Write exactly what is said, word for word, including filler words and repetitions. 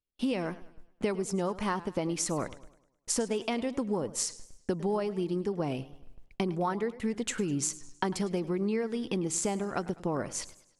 Here, there was no path of any sort, so they entered the woods, the boy leading the way, and wandered through the trees until they were nearly in the center of the forest.